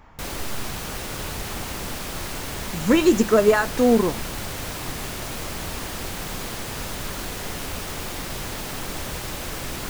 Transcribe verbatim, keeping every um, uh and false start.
Выведи клавиатуру.